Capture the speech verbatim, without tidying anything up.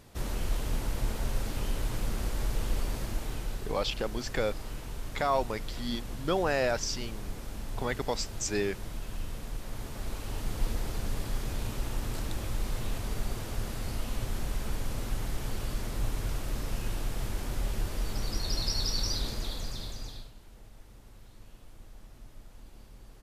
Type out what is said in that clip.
Eu acho que a música calma, que não é assim... Como é que eu posso dizer?